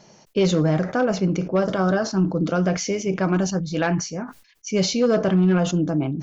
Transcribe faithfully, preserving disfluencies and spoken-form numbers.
És oberta les vint-i-quatre hores amb control d'accés i càmeres de vigilància, si així ho determina l'Ajuntament.